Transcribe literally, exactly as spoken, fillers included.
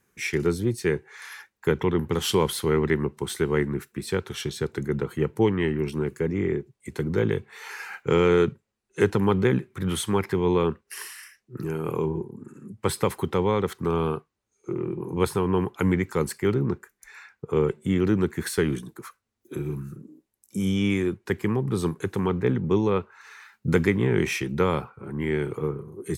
развития, которым прошла в свое время после войны в пятидесятых-шестидесятых годах Япония, Южная Корея и так далее. Эта модель предусматривала поставку товаров на в основном американский рынок и рынок их союзников. И таким образом эта модель была догоняющей. Да, они,